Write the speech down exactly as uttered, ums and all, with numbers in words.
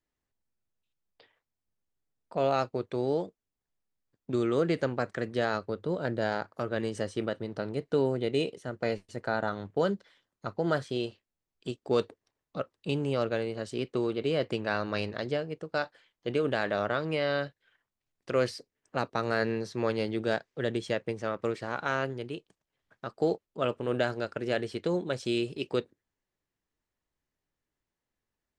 Kalau aku tuh, dulu di tempat kerja aku tuh ada organisasi badminton gitu. Jadi sampai sekarang pun aku masih ikut or- ini organisasi itu. Jadi ya tinggal main aja gitu, Kak. Jadi udah ada orangnya. Terus lapangan semuanya juga udah disiapin sama perusahaan. Jadi aku walaupun udah nggak kerja di situ masih ikut